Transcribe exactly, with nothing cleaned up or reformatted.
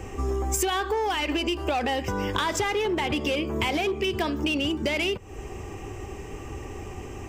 સ્વાકો આયુર્વેદિક products, Acharya Medicare L L P કંપનીની દરેક